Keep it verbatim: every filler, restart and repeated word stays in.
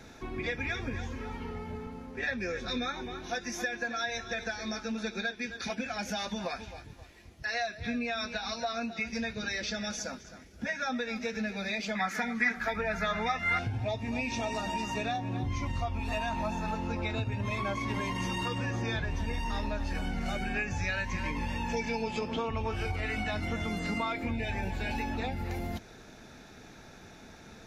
Bilebiliyor muyuz? Bilemiyoruz ama hadislerden, ayetlerden anladığımıza göre bir kabir azabı var. Eğer dünyada Allah'ın dediğine göre yaşamazsan, Peygamberin dediğine göre yaşamazsan bir kabir azabı var. Rabbim inşallah bizlere şu kabirlere hazırlıklı gelebilmeyi nasip eylesin. Şu kabir ziyaretini anlatıyor. Kabirleri ziyaret edin. Çocuğunuzun, torununuzun elinden tutun. Cuma günleri özellikle